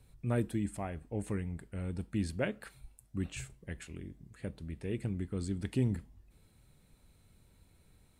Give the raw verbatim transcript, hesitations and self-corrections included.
knight to e five, offering uh, the piece back, which actually had to be taken, because if the king